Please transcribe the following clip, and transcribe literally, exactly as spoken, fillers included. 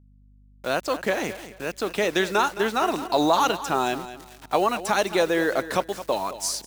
That's okay. That's okay. There's not there's not a, a lot of time. I want to tie together a couple thoughts